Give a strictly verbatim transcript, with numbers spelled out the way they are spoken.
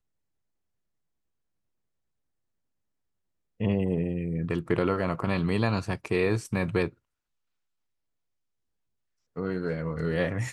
Eh, Del Piro lo ganó con el Milan, o sea que es Nedved. Muy bien, muy bien.